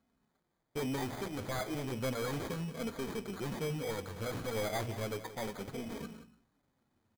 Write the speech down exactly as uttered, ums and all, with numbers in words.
It may signify either veneration, an official position, or a professional or academic qualification.